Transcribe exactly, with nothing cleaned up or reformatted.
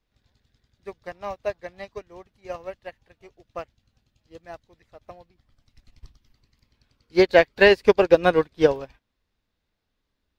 जो गन्ना होता है, गन्ने को लोड किया हुआ है ट्रैक्टर के ऊपर। ये मैं आपको दिखाता हूँ अभी। ये ट्रैक्टर है, इसके ऊपर गन्ना लोड किया हुआ है।